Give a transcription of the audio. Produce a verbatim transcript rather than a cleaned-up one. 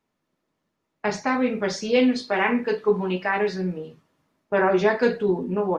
Estava impacient esperant que et comunicares amb mi, però ja que tu no ho has fet...